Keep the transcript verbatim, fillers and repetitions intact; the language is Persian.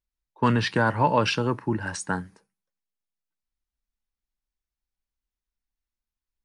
کنشگرها عاشق پول هستند.